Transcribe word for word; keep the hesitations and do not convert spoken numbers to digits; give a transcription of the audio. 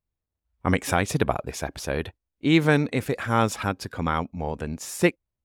I'm excited about this episode, even if it has had to come out more than six